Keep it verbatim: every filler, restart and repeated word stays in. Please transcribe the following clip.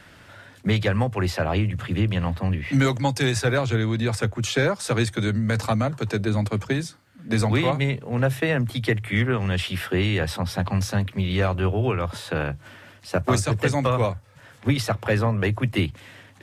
mais également pour les salariés du privé, bien entendu. Mais augmenter les salaires, j'allais vous dire, ça coûte cher, ça risque de mettre à mal peut-être des entreprises, des emplois. Oui, mais on a fait un petit calcul, on a chiffré à cent cinquante-cinq milliards d'euros, alors ça, ça parle oui, ça représente pas... quoi ? Oui, ça représente, bah écoutez,